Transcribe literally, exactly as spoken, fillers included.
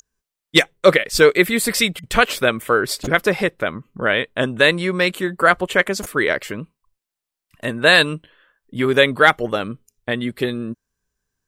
Yeah, okay, so if you succeed to touch them first, you have to hit them, right? And then you make your grapple check as a free action. And then you then grapple them, and you can